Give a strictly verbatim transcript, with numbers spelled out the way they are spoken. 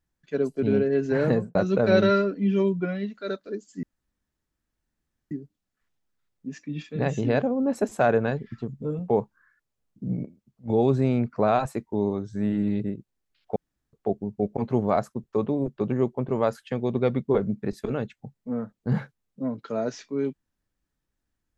que era o Pedro Sim, era reserva, mas o exatamente. cara, em jogo grande, o cara aparecia. Isso que Né? E diferencia. era o necessário, né? Tipo, Né? pô, gols em clássicos e pô, pô, contra o Vasco, todo, todo jogo contra o Vasco tinha gol do Gabigol. É impressionante, pô. Ah, não, clássico, eu